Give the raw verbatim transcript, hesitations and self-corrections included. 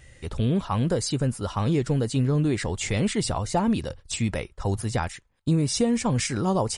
同行的细分子行业中的竞争对手全是小虾米的区北投资价值，因为先上市捞到钱